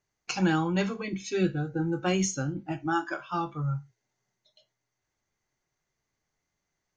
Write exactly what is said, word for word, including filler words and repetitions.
The canal never went further than the basin at Market Harborough.